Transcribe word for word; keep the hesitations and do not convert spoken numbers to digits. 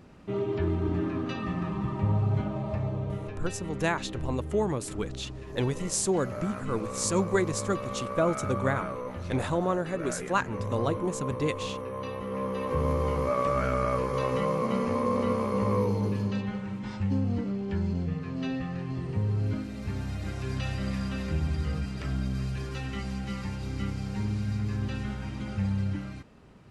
Percival dashed upon the foremost witch, and with his sword beat her with so great a stroke that she fell to the ground, and the helm on her head was flattened to the likeness of a dish.